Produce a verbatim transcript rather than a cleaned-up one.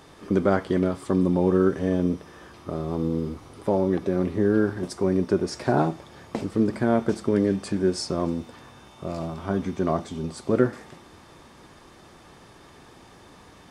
the back E M F from the motor, and um, following it down here, it's going into this cap, and from the cap it's going into this um, uh, hydrogen oxygen splitter.